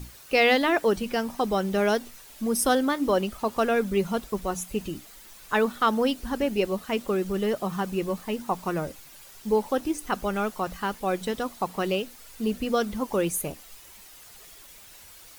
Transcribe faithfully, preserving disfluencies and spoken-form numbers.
কেৰালাৰ অধিকাংশ বন্দৰত মুছলমান বণিকসকলৰ বৃহৎ উপস্থিতি আৰু সাময়িকভাৱে ব্যৱসায় কৰিবলৈ অহা ব্যৱসায়ীসকলৰ বসতি স্থাপনৰ কথা পৰ্যটকসকলে লিপিবদ্ধ কৰিছে।